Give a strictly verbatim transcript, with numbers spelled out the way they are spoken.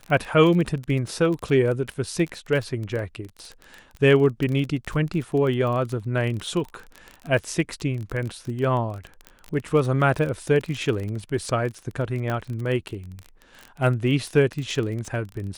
At home it had been so clear that for six dressing jackets there would be needed twenty-four yards of nain sook at sixteen pence the yard, which was a matter of thirty shillings besides the cutting out and making, and these thirty shillings had been